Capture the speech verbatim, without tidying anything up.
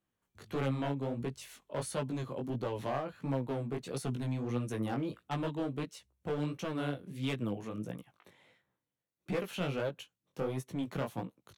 które mogą być w osobnych obudowach, mogą być osobnymi urządzeniami, a mogą być połączone w jedno urządzenie. Pierwsza rzecz to jest mikrofon,